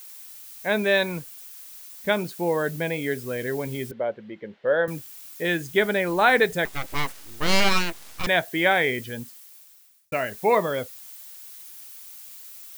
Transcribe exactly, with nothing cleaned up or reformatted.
And then comes forward many years later when he's about to be confirmed, is given a lie detector an F B I agent. Sorry, former F B I